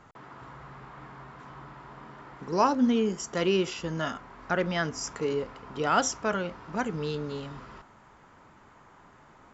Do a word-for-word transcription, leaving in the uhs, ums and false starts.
Главный старейшина армянской диаспоры в Армении.